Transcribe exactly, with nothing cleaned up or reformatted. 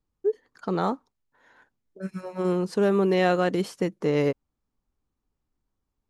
かな。うん、それも値上がりしてて、